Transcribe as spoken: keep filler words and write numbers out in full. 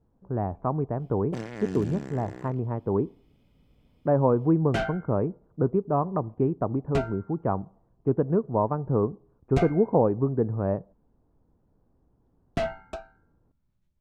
là sáu mươi tám tuổi, ít tuổi nhất là hai mươi hai tuổi. Đại hội vui mừng phấn khởi được tiếp đón đồng chí Tổng Bí thư Nguyễn Phú Trọng, Chủ tịch nước Võ Văn Thưởng, Chủ tịch Quốc hội Vương Đình Huệ,